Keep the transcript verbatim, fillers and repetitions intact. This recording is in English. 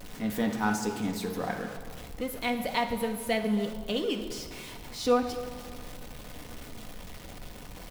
and fantastic cancer thriver. This ends episode seventy-eight. Short